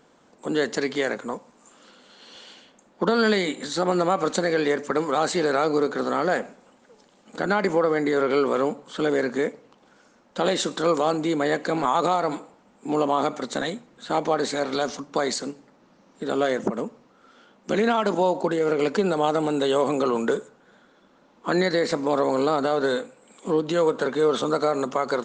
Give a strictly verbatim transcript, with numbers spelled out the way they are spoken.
கொஞ்சம் எச்சரிக்கையாக இருக்கணும். உடல்நிலை சம்பந்தமாக பிரச்சனைகள் ஏற்படும். ராசியில் ராகு இருக்கிறதுனால கண்ணாடி போட வேண்டியவர்கள் வரும். சில பேருக்கு தலை சுற்றல், வாந்தி, மயக்கம், ஆகாரம் மூலமாக பிரச்சனை, சாப்பாடு சேரல, ஃபுட் பாய்சன் இதெல்லாம் ஏற்படும். வெளிநாடு போகக்கூடியவர்களுக்கு இந்த மாதம் அந்த யோகங்கள் உண்டு. அந்நிய தேசம் போகிறவங்கள்லாம், அதாவது ஒரு உத்தியோகத்திற்கு ஒரு சொந்தக்காரனை பார்க்குறது